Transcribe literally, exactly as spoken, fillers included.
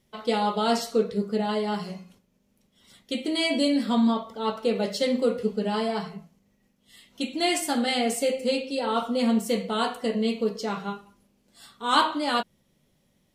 आपकी आवाज को ठुकराया है, कितने दिन हम आप, आपके वचन को ठुकराया है। कितने समय ऐसे थे कि आपने हमसे बात करने को चाहा, आपने आप